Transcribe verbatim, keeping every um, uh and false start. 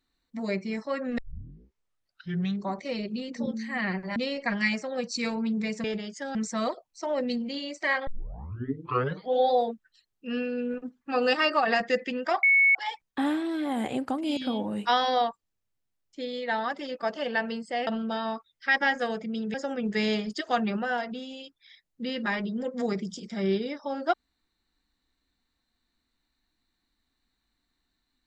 Buổi thì hơi mệt, mình có thể đi thong thả là đi cả ngày xong rồi chiều mình về sớm để chơi sớm xong rồi mình đi sang cái hồ, ừm, mọi người hay gọi là tuyệt tình cốc ấy. À, em có nghe thì rồi. ờ thì đó thì có thể là mình sẽ tầm ờ, hai ba giờ thì mình về xong mình về, chứ còn nếu mà đi đi Bái Đính một buổi thì chị thấy hơi gấp.